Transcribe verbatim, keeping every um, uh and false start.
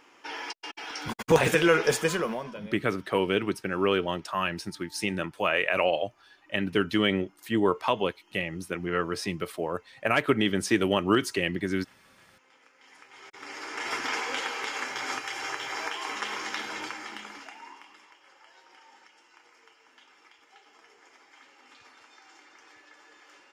Well, este, lo, este se lo montan, eh? Because of COVID, it's been a really long time since we've seen them play at all. And they're doing fewer public games than we've ever seen before. And I couldn't even see the one Roots game because it was...